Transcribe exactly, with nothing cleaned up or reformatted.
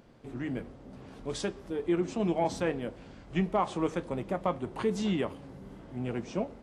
lui-même. Donc cette éruption nous renseigne d'une part sur le fait qu'on est capable de prédire une éruption,